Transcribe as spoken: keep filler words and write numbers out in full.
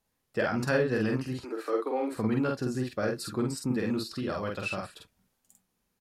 Der Anteil der ländlichen Bevölkerung verminderte sich bald zugunsten der Industriearbeiterschaft.